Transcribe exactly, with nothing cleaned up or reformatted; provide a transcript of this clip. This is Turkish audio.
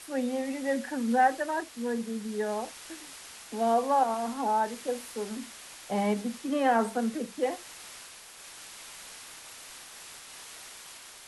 Ay, yemin ederim kız nereden aklına geliyor? Vallahi harikasın. Ee, bikini yazdım peki.